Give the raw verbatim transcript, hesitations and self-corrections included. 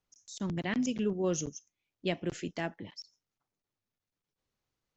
Són grans i globosos, i aprofitables.